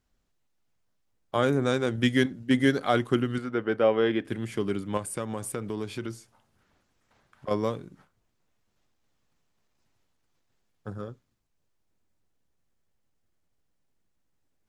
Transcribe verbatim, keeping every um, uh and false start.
Aynen aynen. Bir gün bir gün alkolümüzü de bedavaya getirmiş oluruz. Mahzen mahzen dolaşırız. Valla. Aha.